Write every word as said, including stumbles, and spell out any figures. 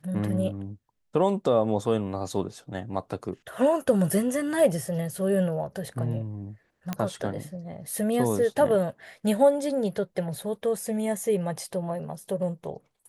うー本当に。ん。トロントはもうそういうのなさそうですよね。全く。トロントも全然ないですね。そういうのは確うーかに。ん。なかった確かに。ですね。住みやすい。そうですね。多分、日本人にとっても相当住みやすい街と思います、トロント。